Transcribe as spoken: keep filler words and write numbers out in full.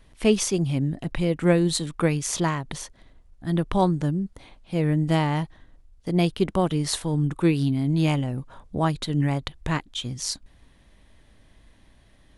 Facing him appeared rows of grey slabs, and upon them, here and there, the naked bodies formed green and yellow, white and red patches.